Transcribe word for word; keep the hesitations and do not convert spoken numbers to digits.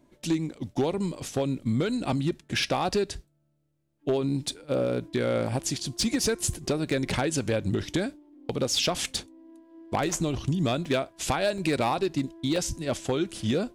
Häuptling Gorm von Mönn am Jip gestartet und äh, der hat sich zum Ziel gesetzt, dass er gerne Kaiser werden möchte. Ob er das schafft, weiß noch niemand. Wir feiern gerade den ersten Erfolg hier.